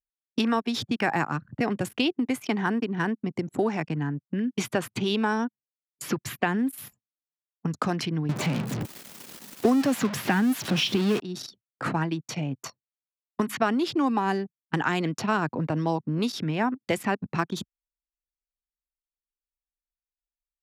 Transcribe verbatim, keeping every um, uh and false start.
immer wichtiger erachte, und das geht ein bisschen Hand in Hand mit dem vorher genannten, ist das Thema Substanz und Kontinuität. Unter Substanz verstehe ich Qualität. Und zwar nicht nur mal an einem Tag und dann morgen nicht mehr. Deshalb packe ich